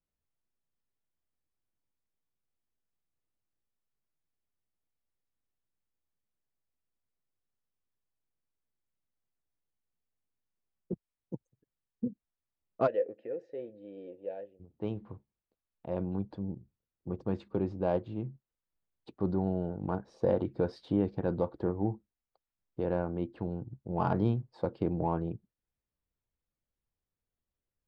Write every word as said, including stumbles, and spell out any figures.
Olha, o que eu sei de viagem no tempo é muito, muito mais de curiosidade, tipo de um- uma série que eu assistia que era Doctor Who, que era meio que um, um alien, só que um alien.